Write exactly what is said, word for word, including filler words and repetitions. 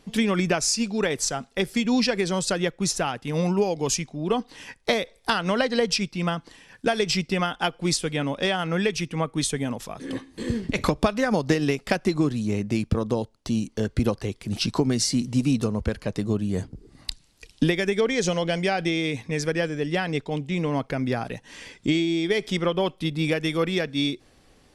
Trino gli dà sicurezza e fiducia che sono stati acquistati in un luogo sicuro e hanno la legittima, la legittima acquisto che hanno, e hanno il legittimo acquisto che hanno fatto. Ecco, parliamo delle categorie dei prodotti eh, pirotecnici, come si dividono per categorie? Le categorie sono cambiate nei svariati degli anni e continuano a cambiare. I vecchi prodotti di categoria di